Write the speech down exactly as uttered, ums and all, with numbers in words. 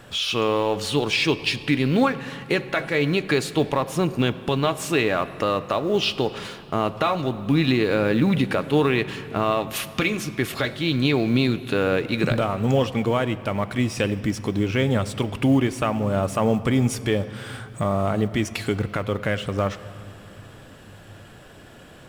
Взор счет четыре ноль – это такая некая стопроцентная панацея от того, что а, там вот были а, люди, которые а, в принципе в хоккей не умеют а, играть. Да, ну можно говорить там о кризисе олимпийского движения, о структуре самой, о самом принципе а, Олимпийских игр, который, конечно, зашел.